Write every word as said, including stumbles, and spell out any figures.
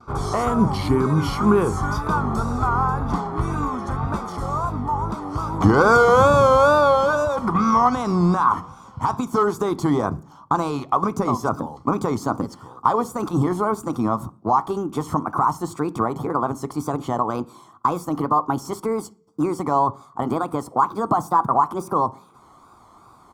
and Jim Schmidt. Good morning. Happy Thursday to you. On a, uh, let me tell you oh, something. Cool. Let me tell you something. Cool. I was thinking, here's what I was thinking of. Walking just from across the street to right here at eleven sixty-seven Shadow Lane, I was thinking about my sisters years ago on a day like this, walking to the bus stop or walking to school.